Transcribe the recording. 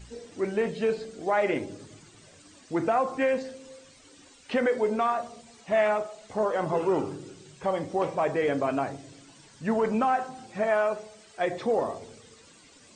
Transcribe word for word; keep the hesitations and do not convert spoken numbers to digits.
religious writing. Without this, Kemet would not have Per-em-Heru coming forth by day and by night. You would not have a Torah.